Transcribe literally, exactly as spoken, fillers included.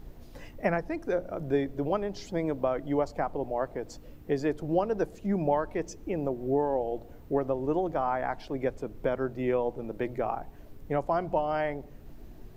And I think the, the, the one interesting thing about U S capital markets is it's one of the few markets in the world where the little guy actually gets a better deal than the big guy. You know, if I'm buying